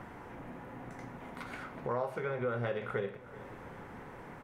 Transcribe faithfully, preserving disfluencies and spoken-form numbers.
We're also going to go ahead and create